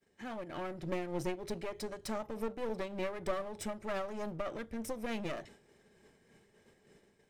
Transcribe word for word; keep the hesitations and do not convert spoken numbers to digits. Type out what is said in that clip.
How an armed man was able to get to the top of a building near a Donald Trump rally in Butler, Pennsylvania.